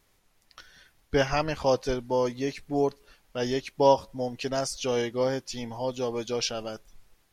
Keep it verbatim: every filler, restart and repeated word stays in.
به همین خاطر با یک برد و یک باخت ممکن است جایگاه تیمها جابجا شود.